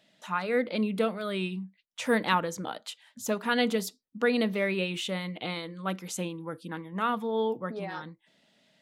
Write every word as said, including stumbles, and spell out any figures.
tired and you don't really churn out as much. So kind of just bringing a variation and, like you're saying, working on your novel, working yeah. on